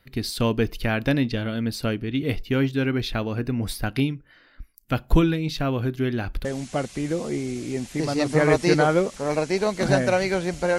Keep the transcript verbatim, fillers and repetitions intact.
که ثابت کردن جرائم سایبری احتیاج داره به شواهد مستقیم و کل این شواهد روی لپتاپ.